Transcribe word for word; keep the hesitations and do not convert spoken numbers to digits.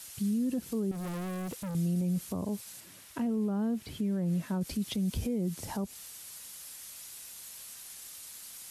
beautifully layered and meaningful. I loved hearing how teaching kids help